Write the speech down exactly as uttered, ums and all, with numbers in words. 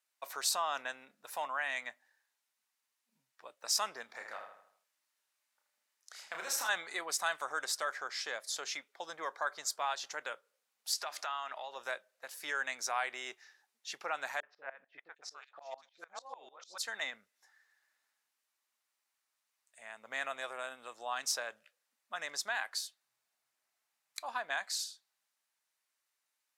of her son, and the phone rang, but the son didn't pick up. And by this time, it was time for her to start her shift. So she pulled into her parking spot. She tried to stuff down all of that, that fear and anxiety. She put on the headset. She took this call. She said, "Hello, what's your name?" And the man on the other end of the line said, "My name is Max." "Oh, hi, Max.